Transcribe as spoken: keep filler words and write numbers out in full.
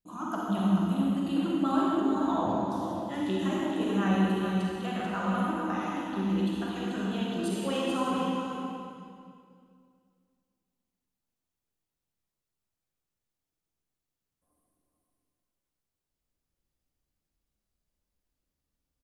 Khó cập nhật những cái cái kiến thức mới nó cũng có ổn. Cho nên chị thấy cái điều này thì thực ra đào tạo nó vất vả, nhưng chị nghĩ chắc là theo thời gian chị sẽ quen thôi.